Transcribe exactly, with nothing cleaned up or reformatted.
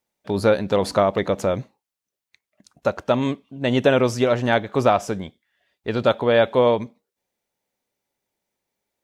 pouze intelovská aplikace, tak tam není ten rozdíl až nějak jako zásadní. Je to takové jako